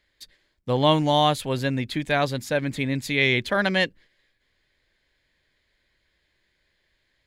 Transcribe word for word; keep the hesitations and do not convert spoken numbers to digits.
The lone loss was in the two thousand seventeen N C double A tournament.